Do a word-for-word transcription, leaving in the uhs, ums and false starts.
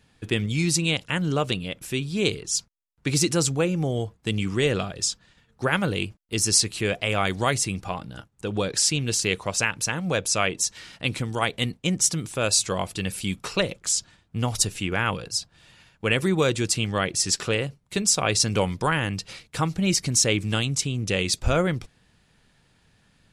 I've been using it and loving it for years because it does way more than you realise. Grammarly is a secure A I writing partner that works seamlessly across apps and websites and can write an instant first draft in a few clicks, not a few hours. When every word your team writes is clear, concise and on brand, companies can save nineteen days per employee.